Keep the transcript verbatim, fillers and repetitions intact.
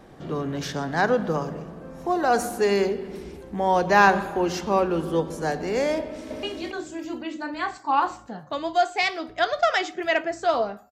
دو نشانه رو داره. خلاصه مادر خوشحال و ذوق زده. Entendido, surgiu o brilho nas minhas costas. Como você é noob. Eu não tô mais de primeira pessoa.